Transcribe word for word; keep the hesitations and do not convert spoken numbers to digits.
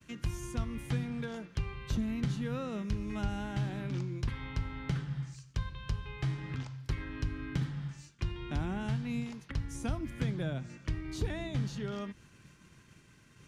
It's something to change your mind. I need something to change your mind.